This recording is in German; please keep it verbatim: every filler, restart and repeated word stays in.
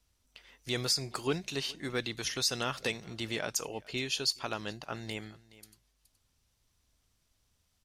Wir müssen gründlich über die Beschlüsse nachdenken, die wir als Europäisches Parlament annehmen.